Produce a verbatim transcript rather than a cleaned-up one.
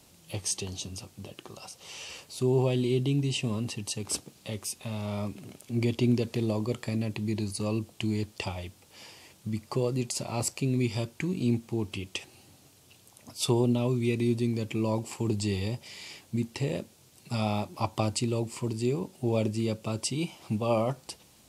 extensions of that class. So while adding these ones, it's ex, ex, uh, getting that a logger cannot be resolved to a type, because it's asking we have to import it. So now we are using that log four j with a uh, Apache log four j, org Apache, but